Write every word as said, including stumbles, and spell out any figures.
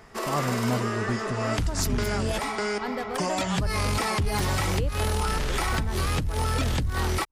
Father and mother will be glad to see you.